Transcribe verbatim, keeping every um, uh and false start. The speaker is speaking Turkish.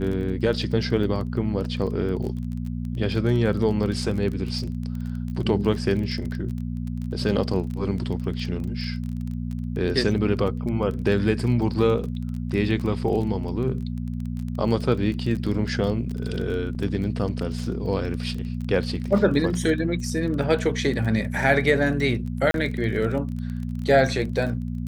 Ee, gerçekten şöyle bir hakkın var. Çal, e, o, yaşadığın yerde onları istemeyebilirsin. Bu toprak senin çünkü. Ve senin ataların bu toprak için ölmüş. Ee, senin böyle bir hakkın var. Devletin burada diyecek lafı olmamalı. Ama tabii ki durum şu an e, dediğinin tam tersi. O ayrı bir şey. Gerçeklik. Orada benim söylemek istediğim daha çok şeydi. Hani her gelen değil. Örnek veriyorum. Gerçekten